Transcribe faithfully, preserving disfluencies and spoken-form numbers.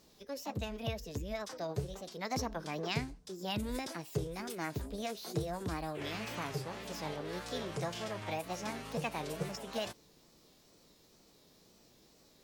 είκοσι Σεπτεμβρίου στις δύο Οκτώβρη, ξεκινώντας από Χανιά, πηγαίνουμε Αθήνα με αυπή οχείο Μαρόνια, Θάσο, Θεσσαλονίκη, Λιτόφορο, Πρέβεζα και καταλήγουμε στην Κρήτη.